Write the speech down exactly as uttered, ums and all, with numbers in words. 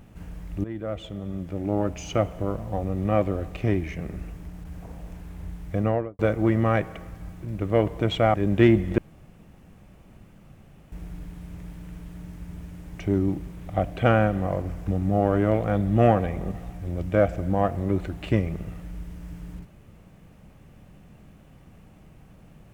lead us in the Lord's Supper on another occasion, in order that we might devote this out indeed to a time of memorial and mourning in the death of Martin Luther King.